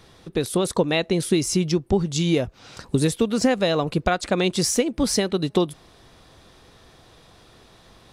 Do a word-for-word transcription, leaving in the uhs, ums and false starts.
Pessoas cometem suicídio por dia. Os estudos revelam que praticamente cem por cento de todos